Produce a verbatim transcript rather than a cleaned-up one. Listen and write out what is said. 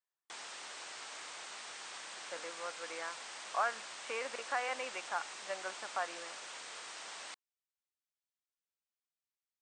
चलिए बहुत बढ़िया। और शेर देखा या नहीं देखा जंगल सफारी में?